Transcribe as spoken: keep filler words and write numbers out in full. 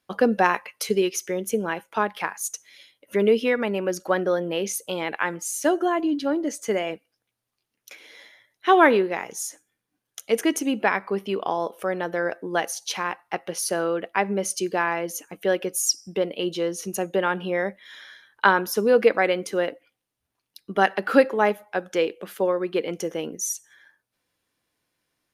Welcome back to the Experiencing Life podcast. If you're new here, my name is Gwendolyn Nace, and I'm so glad you joined us today. How are you guys? It's good to be back with you all for another Let's Chat episode. I've missed you guys. I feel like it's been ages since I've been on here, um, so we'll get right into it. But a quick life update before we get into things.